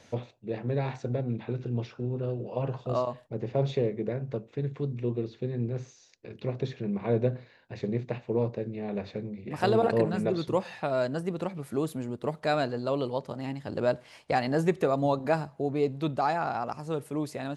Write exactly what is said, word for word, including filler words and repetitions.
تحفة. بيعملها احسن بقى من المحلات المشهورة وارخص. اه. ما تفهمش يا جدعان، طب فين الفود بلوجرز؟ فين الناس تروح تشهر المحل ده عشان يفتح فروع تانية، علشان ما خلي يحاول بالك، يطور الناس من دي نفسه؟ بتروح الناس دي بتروح بفلوس، مش بتروح كامل لله وللوطن يعني. خلي بالك يعني الناس دي بتبقى موجهه وبيدوا الدعايه على حسب الفلوس يعني.